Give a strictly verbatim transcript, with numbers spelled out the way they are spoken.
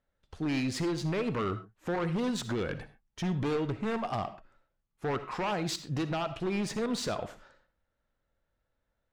please his neighbor for his good, to build him up. For Christ did not please himself,